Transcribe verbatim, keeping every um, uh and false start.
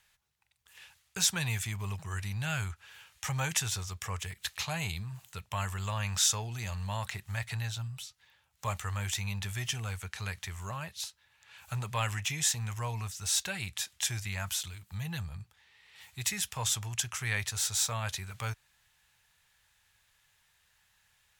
As many of you will already know, promoters of the project claim that by relying solely on market mechanisms, by promoting individual over collective rights, and that by reducing the role of the state to the absolute minimum, it is possible to create a society that both